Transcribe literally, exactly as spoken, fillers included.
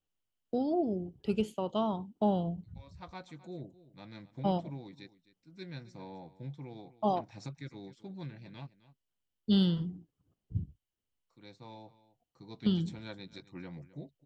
오, 되게 싸다. 어, 그거 사가지고 나는 어, 봉투로 이제 뜯으면서 봉투로 한 어, 다섯 개로 소분을 해놔. 음, 그래서 그것도 이제 음, 전자레인지에 돌려 먹고.